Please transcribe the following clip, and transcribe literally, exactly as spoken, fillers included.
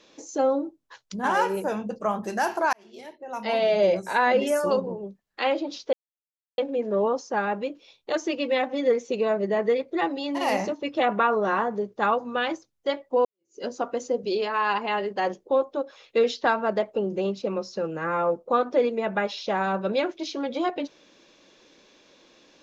São. Nossa, aí, pronto, ainda atraía, pelo amor é, de Deus. Aí, eu, aí a gente terminou, sabe? Eu segui minha vida, ele seguiu a vida dele. Pra mim, no é. início eu fiquei abalada e tal, mas depois eu só percebi a realidade, quanto eu estava dependente emocional, quanto ele me abaixava, minha autoestima de repente